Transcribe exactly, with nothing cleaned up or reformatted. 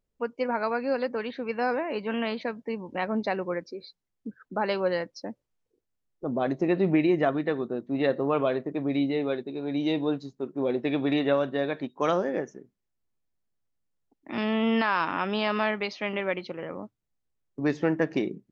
সম্পত্তির ভাগাভাগি হলে তোরই সুবিধা হবে, এই জন্য এইসব তুই এখন চালু করেছিস। ভালোই বোঝা যাচ্ছে। না, বাড়ি থেকে তুই বেরিয়ে যাবিটা কোথায়? তুই যে এতবার বাড়ি থেকে বেরিয়ে যাই বাড়ি থেকে বেরিয়ে যাই বলছিস, তোর কি বাড়ি থেকে বেরিয়ে যাওয়ার জায়গা ঠিক করা হয়ে গেছে? উম, না, আমি আমার বেস্ট ফ্রেন্ডের বাড়ি চলে যাব। বেস্ট ফ্রেন্ডটা কে?